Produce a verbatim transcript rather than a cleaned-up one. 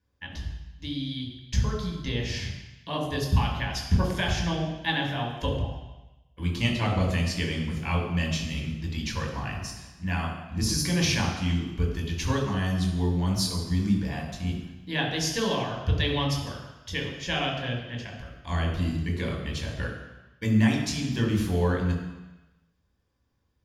the turkey dish of this podcast, professional N F L football. We can't talk about Thanksgiving without mentioning the Detroit Lions. Now, this is going to shock you, but the Detroit Lions were once a really bad team. Yeah, they still are, but they once were, too. Shout out to Mitch Hedberg. R I P the GOAT, Mitch Hedberg. In nineteen thirty-four, in the